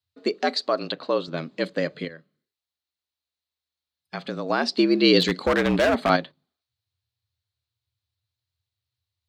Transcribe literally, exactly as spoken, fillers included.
the X button to close them if they appear. After the last D V D is recorded and verified,